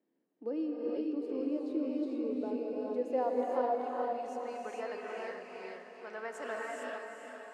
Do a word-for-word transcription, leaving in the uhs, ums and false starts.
वही एक तो स्टोरी अच्छी होनी चाहिए, बाकी जैसे आपने खाना की मूवीज़ में बढ़िया लगती है, मतलब ऐसे लग रहा है